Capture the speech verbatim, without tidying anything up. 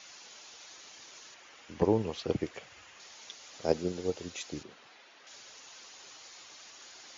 бруно сафик один два три четыре